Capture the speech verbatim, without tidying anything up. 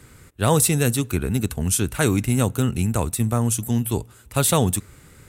然后现在就给了那个同事，他有一天要跟领导进办公室工作，他上午就